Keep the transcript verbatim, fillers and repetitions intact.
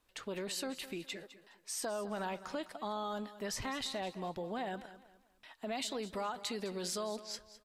Twitter search feature. So when I click on this hashtag mobile web, I'm actually brought to the results